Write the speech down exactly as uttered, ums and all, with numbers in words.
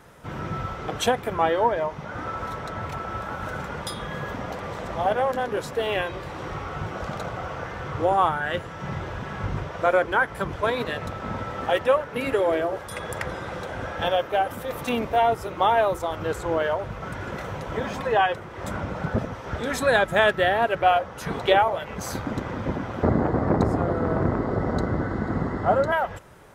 I'm checking my oil. I don't understand why, but I'm not complaining. I don't need oil, and I've got fifteen thousand miles on this oil. Usually I've, usually I've had to add about two gallons. So, I don't know.